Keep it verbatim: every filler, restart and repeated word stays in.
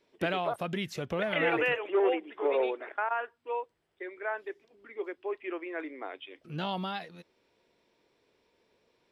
Però Fabrizio, il problema è avere un pubblico di alto e un grande pubblico che poi ti rovina l'immagine. No, ma